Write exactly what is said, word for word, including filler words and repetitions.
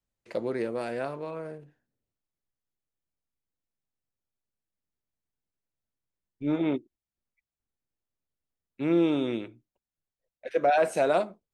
كابوريا بقى يا باي. امم امم هتبقى اسهل ها؟